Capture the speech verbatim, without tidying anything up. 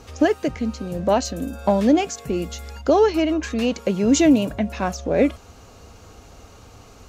Click the Continue button. On the next page, go ahead and create a username and password.